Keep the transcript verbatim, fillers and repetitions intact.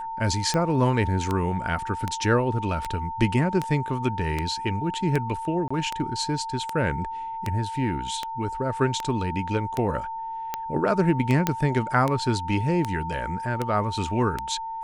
as he sat alone in his room after Fitzgerald had left him, began to think of the days in which he had before wished to assist his friend in his views with reference to Lady Glencora. Or rather, he began to think of Alice's behavior then, and of Alice's words.